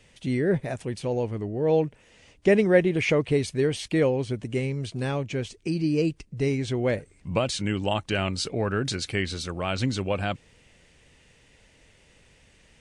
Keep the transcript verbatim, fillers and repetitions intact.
year, athletes all over the world getting ready to showcase their skills at the Games now just eighty-eight days away. But new lockdowns ordered as cases are rising. So what happened?